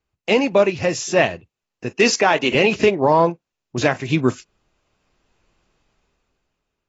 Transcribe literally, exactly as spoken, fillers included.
anybody has said that this guy did anything wrong was after he refused.